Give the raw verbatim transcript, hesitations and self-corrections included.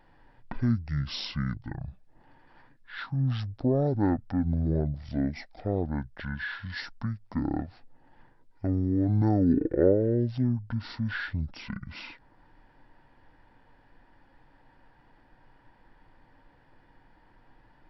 Piggy see them. She was brought up in one of those cottages you speak of, and will know all their deficiencies.